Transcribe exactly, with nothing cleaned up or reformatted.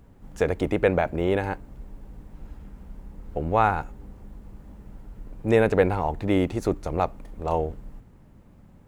เศรษฐกิจที่เป็นแบบนี้นะฮะผมว่านี่น่าจะเป็นทางออกที่ดีที่สุดสำหรับเรา